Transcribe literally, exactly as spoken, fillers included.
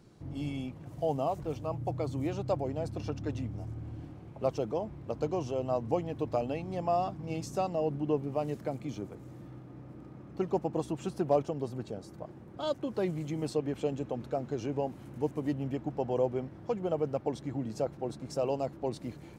I ona też nam pokazuje, że ta wojna jest troszeczkę dziwna. Dlaczego? Dlatego, że na wojnie totalnej nie ma miejsca na odbudowywanie tkanki żywej. Tylko po prostu wszyscy walczą do zwycięstwa. A tutaj widzimy sobie wszędzie tą tkankę żywą w odpowiednim wieku poborowym, choćby nawet na polskich ulicach, w polskich salonach, w polskich